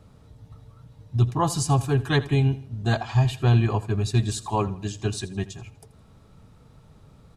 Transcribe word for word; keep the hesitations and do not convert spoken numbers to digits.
The process of encrypting the hash value of a message is called digital signature.